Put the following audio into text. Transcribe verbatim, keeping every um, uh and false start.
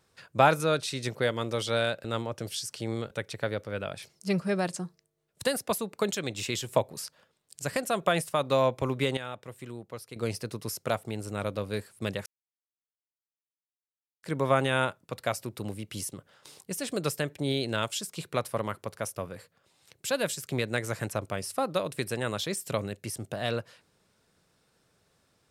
Bardzo ci dziękuję, Amando, że nam o tym wszystkim tak ciekawie opowiadałaś. Dziękuję bardzo. W ten sposób kończymy dzisiejszy Fokus. Zachęcam Państwa do polubienia profilu Polskiego Instytutu Spraw Międzynarodowych w mediach, subskrybowania podcastu Tu Mówi Pism. Jesteśmy dostępni na wszystkich platformach podcastowych. Przede wszystkim jednak zachęcam Państwa do odwiedzenia naszej strony pism kropka p l,